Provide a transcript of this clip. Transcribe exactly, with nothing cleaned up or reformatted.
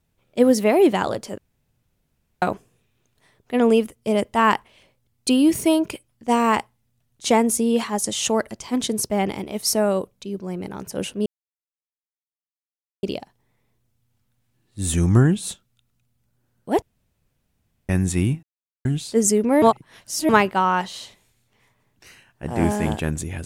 It was very valid to them. So I'm going to leave it at that. Do you think that Gen Z has a short attention span? And if so, do you blame it on social media? Zoomers? What? Gen Z? The Zoomers? Well, oh my gosh. I do uh, think Gen Z has